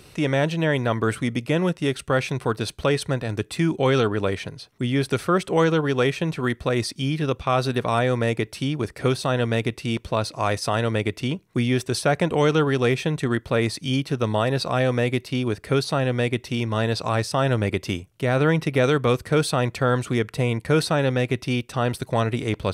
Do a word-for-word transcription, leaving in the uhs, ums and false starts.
The imaginary numbers, we begin with the expression for displacement and the two Euler relations. We use the first Euler relation to replace e to the positive I omega t with cosine omega t plus I sine omega t. We use the second Euler relation to replace e to the minus I omega t with cosine omega t minus I sine omega t. Gathering together both cosine terms, we obtain cosine omega t times the quantity a plus